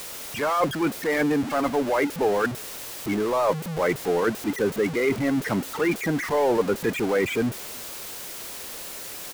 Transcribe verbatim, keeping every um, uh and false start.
Jobs would stand in front of a whiteboard. He loved whiteboards because they gave him complete control of the situation.